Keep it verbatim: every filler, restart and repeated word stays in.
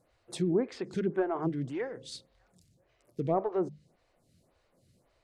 two weeks. It could have been a hundred years. The Bible doesn't